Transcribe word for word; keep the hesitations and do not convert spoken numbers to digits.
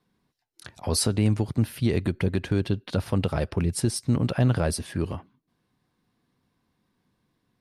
Außerdem wurden vier Ägypter getötet, davon drei Polizisten und ein Reiseführer.